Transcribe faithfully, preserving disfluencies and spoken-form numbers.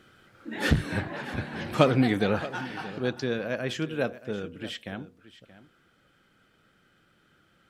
Pardon me if there are. But uh, I, I shooted at the British camp.